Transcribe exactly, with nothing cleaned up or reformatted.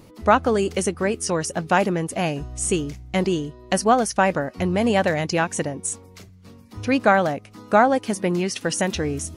Broccoli is a great source of vitamins A, C, and E, as well as fiber and many other antioxidants. three Garlic. Garlic has been used for centuries